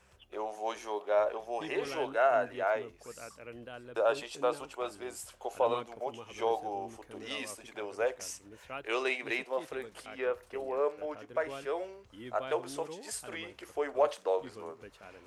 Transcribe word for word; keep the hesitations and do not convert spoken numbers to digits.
Eu vou jogar, eu vou rejogar, aliás. A gente das últimas vezes ficou falando de um monte de jogo futurista, de Deus Ex. Eu lembrei de uma franquia que eu amo de paixão até o Ubisoft destruir, que foi Watch Dogs, mano.